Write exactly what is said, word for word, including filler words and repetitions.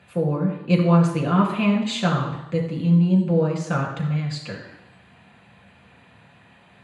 for it was the offhand shot that the Indian boy sought to master.